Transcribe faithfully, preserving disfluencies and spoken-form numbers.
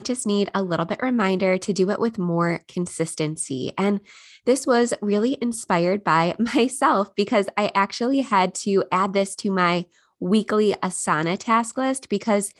just need a little bit reminder to do it with more consistency. And this was really inspired by myself because I actually had to add this to my weekly Asana task list because